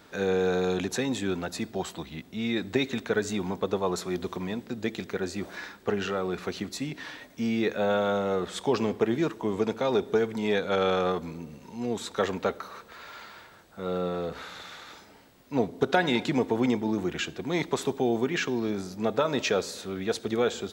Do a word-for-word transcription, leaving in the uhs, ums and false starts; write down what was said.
ліцензію на ці послуги. І декілька разів ми подавали свої документи, декілька разів приїжджали фахівці, і з кожною перевіркою виникали певні, ну, скажімо так, ну, питання, які ми повинні були вирішити. Ми їх поступово вирішували. На даний час, я сподіваюся, що